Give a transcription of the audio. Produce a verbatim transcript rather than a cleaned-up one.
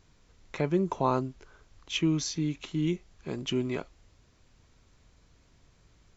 Kevin Kwan Chew Swee Kee and June Yap